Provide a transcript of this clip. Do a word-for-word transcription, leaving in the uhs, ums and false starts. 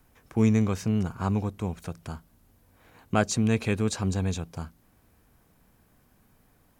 보이는 것은 아무것도 없었다. 마침내 개도 잠잠해졌다.